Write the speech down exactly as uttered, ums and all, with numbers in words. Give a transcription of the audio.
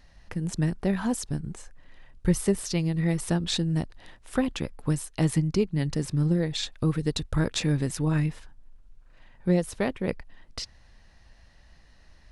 met their husbands, persisting in her assumption that Frederick was as indignant as Mellersh over the departure of his wife, whereas Frederick